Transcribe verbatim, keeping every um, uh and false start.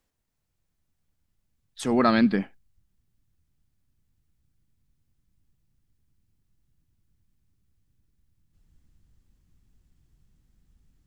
Seguramente.